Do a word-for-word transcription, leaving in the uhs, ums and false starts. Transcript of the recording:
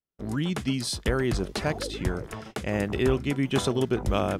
read these areas of text here, and it'll give you just a little bit uh,